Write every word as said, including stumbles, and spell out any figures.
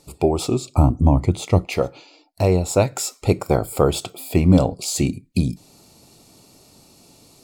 forces and market structure. A S X pick their first female C E O.